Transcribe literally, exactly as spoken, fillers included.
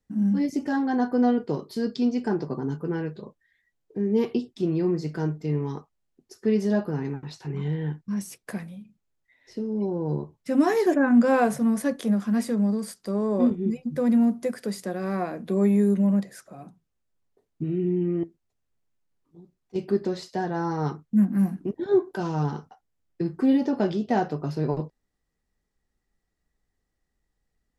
そういう時間がなくなると、通勤時間とかがなくなると、ね、一気に読む時間っていうのは作りづらくなりましたね。確かに。そう。じゃあ、前田さんがそのさっきの話を戻すと、うんうん、念頭に持っていくとしたら、どういうものですか？うーん、持っていくとしたら、うんうん、なんか、ウクレレとかギターとかそういう